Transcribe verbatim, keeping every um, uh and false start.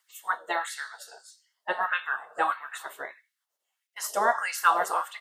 for their services. And remember, no one works for free. Historically, sellers often